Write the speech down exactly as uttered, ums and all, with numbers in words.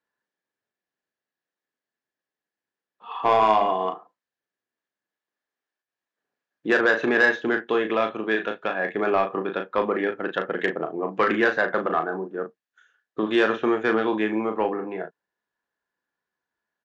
हाँ। यार वैसे मेरा एस्टिमेट तो एक लाख रुपए तक का है कि मैं लाख रुपए तक का बढ़िया खर्चा करके बनाऊँगा। बढ़िया सेटअप बनाना है मुझे अब, क्योंकि यार उसमें फिर मेरे को गेमिंग में प्रॉब्लम नहीं आती।